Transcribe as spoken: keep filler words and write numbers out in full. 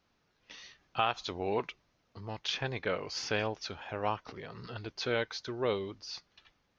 Afterward, Mocenigo sailed to Heraklion and the Turks to Rhodes.